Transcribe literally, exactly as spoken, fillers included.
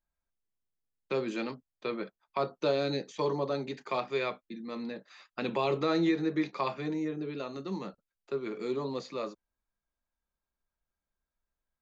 Tabii canım, tabii. Hatta yani sormadan git kahve yap bilmem ne. Hani bardağın yerini bil, kahvenin yerini bil, anladın mı? Tabii öyle olması lazım.